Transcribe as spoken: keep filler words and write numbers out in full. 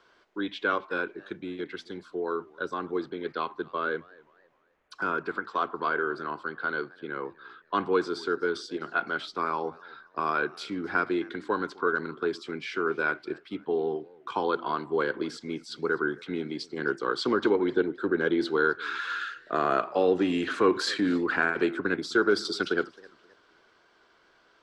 reached out that it could be interesting for, as Envoy's being adopted by uh, different cloud providers and offering kind of, you know, Envoy as a service, you know, at Mesh style, uh, to have a conformance program in place to ensure that if people call it Envoy, at least meets whatever community standards are. Similar to what we did with Kubernetes, where uh, all the folks who have a Kubernetes service essentially have to